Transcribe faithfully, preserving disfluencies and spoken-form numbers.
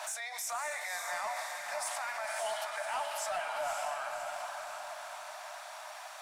Same side again now. This time I fall to the outside of that arm.